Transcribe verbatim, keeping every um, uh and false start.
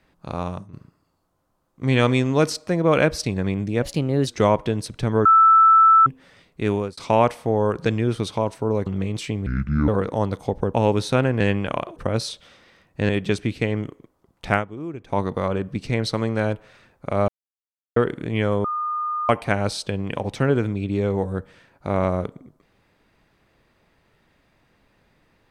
Um, you know, I mean, let's think about Epstein. I mean, the Epstein news dropped in September. It was hot for, the news was hot for like mainstream media or on the corporate all of a sudden in uh, press. And it just became taboo to talk about. It became something that, uh, you know, podcast and alternative media or, uh,